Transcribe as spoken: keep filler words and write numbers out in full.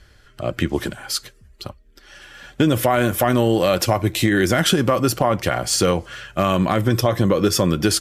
uh, people can ask. So then the fi- final uh, topic here is actually about this podcast. So um, I've been talking about this on the Discord.